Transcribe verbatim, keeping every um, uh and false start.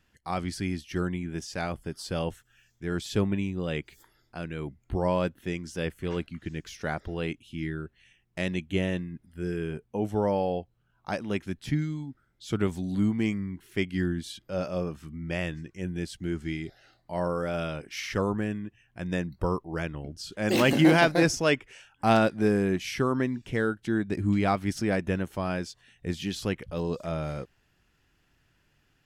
obviously his journey to the South itself. There are so many, like, I don't know, broad things that I feel like you can extrapolate here. And again, the overall, I like the two sort of looming figures uh, of men in this movie are uh, Sherman and then Burt Reynolds. And like you have this like uh, the Sherman character that who he obviously identifies as just like a, a